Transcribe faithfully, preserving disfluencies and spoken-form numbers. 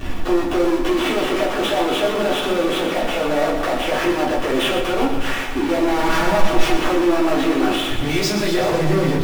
Μιλήσατε για χωριό.